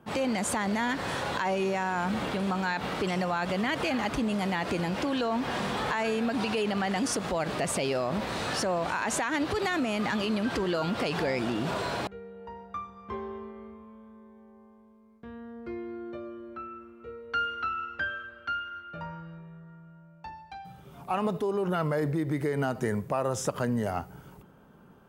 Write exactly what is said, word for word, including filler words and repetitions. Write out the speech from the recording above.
Na sana ay uh, yung mga pinanawagan natin at hiningan natin ng tulong ay magbigay naman ng suporta sa iyo. So, aasahan po namin ang inyong tulong kay Girlie. Ano man tulong na may bibigay natin para sa kanya